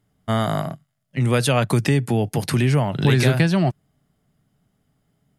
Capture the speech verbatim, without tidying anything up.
un, une voiture à côté pour, pour tous les jours. Pour les, les gars, occasions.